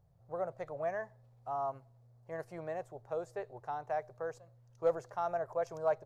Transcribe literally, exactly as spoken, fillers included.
we're going to pick a winner. Um, here in a few minutes, we'll post it. We'll contact the person. Whoever's comment or question we like to